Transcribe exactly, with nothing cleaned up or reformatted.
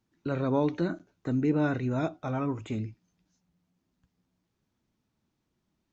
La revolta també va arribar a l'Alt Urgell.